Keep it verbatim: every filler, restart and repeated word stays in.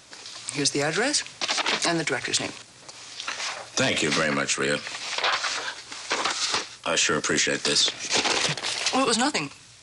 Here's the address and the director's name. Thank you very much, Rhea. I sure appreciate this. Oh, it was nothing.